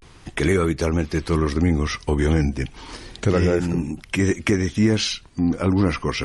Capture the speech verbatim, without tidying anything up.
que leo habitualmente todos los domingos, obviamente, eh, que, que decías algunas cosas.